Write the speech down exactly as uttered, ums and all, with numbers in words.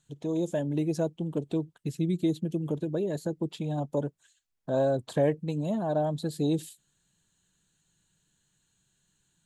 करते हो या फैमिली के साथ तुम करते हो, किसी भी केस में तुम करते हो भाई, ऐसा कुछ यहाँ पर थ्रेट नहीं है, आराम से सेफ।